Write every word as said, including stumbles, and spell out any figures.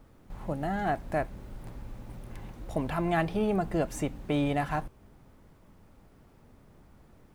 หัวหน้าแต่ผมทำงานที่นี่มาเกือบสิบปีนะครับ